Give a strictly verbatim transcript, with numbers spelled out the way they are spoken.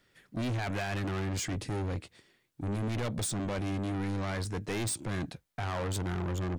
we have that in our industry too. Like when you meet up with somebody and you realize that they spent hours and hours on a